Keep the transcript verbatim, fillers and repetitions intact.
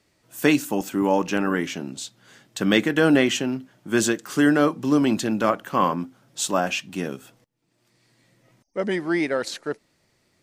faithful through all generations. To make a donation, visit clearnotebloomington dot com slash give. Let me read our script.